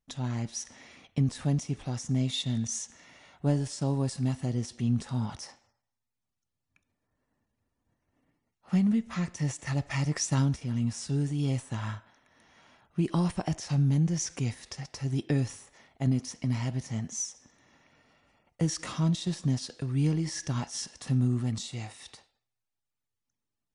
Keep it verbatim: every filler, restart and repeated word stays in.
tribes in twenty plus nations where the Soul Voice method is being taught. When we practice telepathic sound healing through the ether, we offer a tremendous gift to the earth and its inhabitants, as consciousness really starts to move and shift.